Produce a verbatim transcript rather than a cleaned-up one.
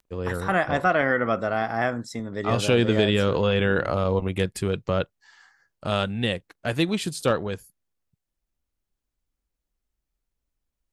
later. I thought I, I thought I heard about that. I, I haven't seen the video. I'll show you the video later uh, when we get to it. But uh, Nick, I think we should start with